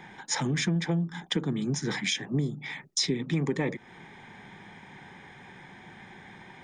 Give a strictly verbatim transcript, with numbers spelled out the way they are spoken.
曾声称这个名字很神秘，且并不代表